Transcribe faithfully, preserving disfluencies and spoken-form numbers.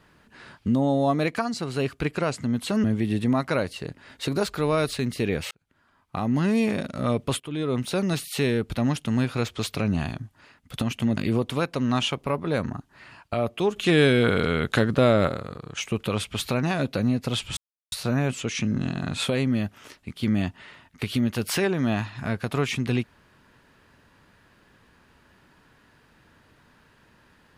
Но у американцев за их прекрасными ценностями в виде демократии всегда скрываются интересы. А мы постулируем ценности, потому что мы их распространяем. Потому что мы... И вот в этом наша проблема. А турки, когда что-то распространяют, они это распространяют с очень своими такими, какими-то целями, которые очень далеки.